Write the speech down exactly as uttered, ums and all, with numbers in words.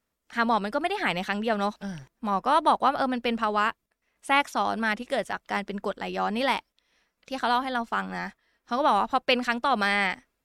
หาหมอมันก็ไม่ได้หายในครั้งเดียวเนาะหมอก็บอกว่าเออมันเป็นภาวะแทรกซ้อนมาที่เกิดจากการเป็นกรดไหลย้อนนี่แหละที่เขาเล่าให้เราฟังนะเขาก็บอกว่าพอเป็นครั้งต่อมา